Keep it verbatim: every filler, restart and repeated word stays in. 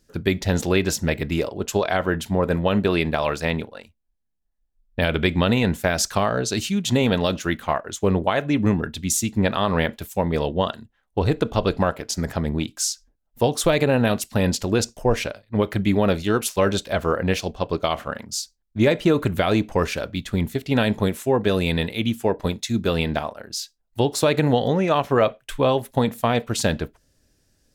the Big Ten's latest mega deal, which will average more than one billion dollars annually. Now to big money and fast cars, a huge name in luxury cars, one widely rumored to be seeking an on-ramp to Formula One, will hit the public markets in the coming weeks. Volkswagen announced plans to list Porsche in what could be one of Europe's largest ever initial public offerings. The I P O could value Porsche between fifty-nine point four billion dollars and eighty-four point two billion dollars. Volkswagen will only offer up twelve point five percent of